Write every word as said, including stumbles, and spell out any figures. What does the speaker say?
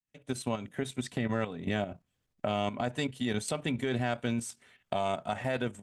like this one. Christmas came early. Yeah. Um, I think, you know, something good happens uh, ahead of